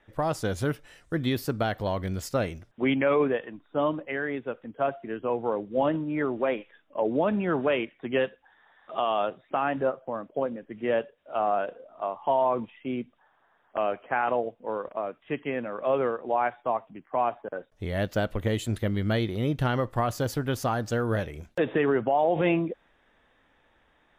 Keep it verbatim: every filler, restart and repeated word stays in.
processors reduce the backlog in the state. We know that in some areas of Kentucky, there's over a one-year wait, a one-year wait to get uh, signed up for employment to get uh, a hog, sheep, uh, cattle, or uh, chicken or other livestock to be processed. He adds applications can be made anytime a processor decides they're ready. It's a revolving